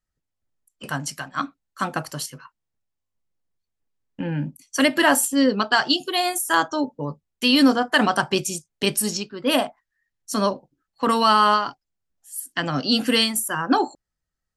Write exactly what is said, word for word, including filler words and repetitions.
って感じかな。感覚としては。うん。それプラス、またインフルエンサー投稿っていうのだったらまた別、別軸で、そのフォロワー、あの、インフルエンサーの